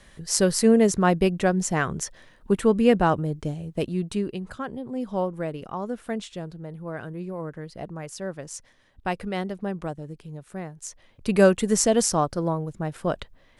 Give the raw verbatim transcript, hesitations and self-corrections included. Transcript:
so soon as my big drum sounds, which will be about midday, that you do incontinently hold ready all the French gentlemen who are under your orders at my service, by command of my brother the King of France, to go to the said assault along with my foot,